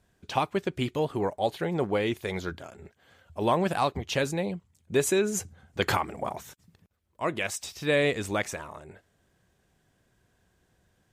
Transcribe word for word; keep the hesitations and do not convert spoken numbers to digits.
Talk with the people who are altering the way things are done. Along with Alec McChesney, this is The Commonwealth. Our guest today is Lex Allen.